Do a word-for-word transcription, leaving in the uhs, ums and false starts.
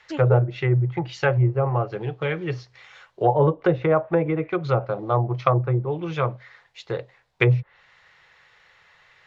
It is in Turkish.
Hı kadar hı. bir şeye bütün kişisel hijyen malzemeni koyabilirsin. O alıp da şey yapmaya gerek yok zaten. Ben bu çantayı dolduracağım. İşte beş